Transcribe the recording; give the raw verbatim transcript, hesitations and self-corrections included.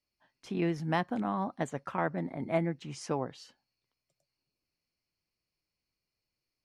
to use methanol as a carbon and energy source.